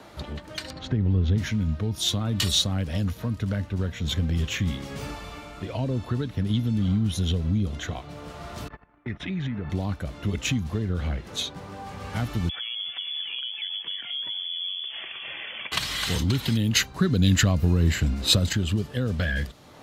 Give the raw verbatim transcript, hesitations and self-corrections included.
Stabilization in both side-to-side and front-to-back directions can be achieved. The auto crivet can even be used as a wheel chalk. It's easy to block up to achieve greater heights. After the or lift an inch, crib an inch operation, such as with airbags.